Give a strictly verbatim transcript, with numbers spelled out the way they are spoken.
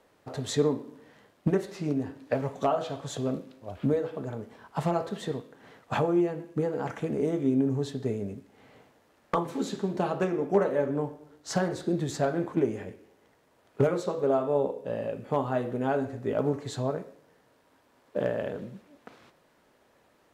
تبصرون نفتينا عبرك قادش كسبان ميدا حقرني أفلا تبصرون وحويا ميدا أركين إيجي إنه سدينين أنفسكم تعطين قرأ إرنو ساينس كنتوا سامين كلية هاي لا صوب بلابو محو هاي بنادم كدي أبوك سهرة